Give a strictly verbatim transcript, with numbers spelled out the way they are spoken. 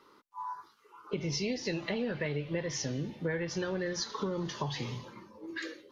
It is used in Ayurvedic medicine where it is known as kurum toti.